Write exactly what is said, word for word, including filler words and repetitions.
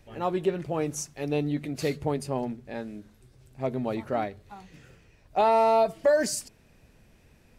and I'll be giving points, and then you can take points home and hug him while you cry. Uh, first.